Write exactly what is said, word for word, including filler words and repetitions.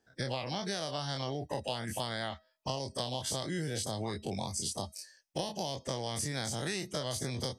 Ja varmaan vielä vähemmän lukkopainifaneja halutaan maksaa yhdestä huippumatsista. Vapaa-ottelua on sinänsä riittävästi, mutta